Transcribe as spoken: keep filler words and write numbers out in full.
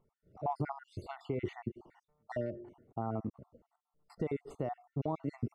Alzheimer's Association that um, states that one in